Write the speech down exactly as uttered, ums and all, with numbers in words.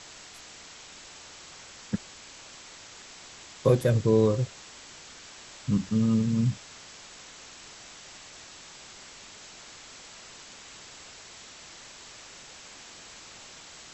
Oh, campur. Mm-mm.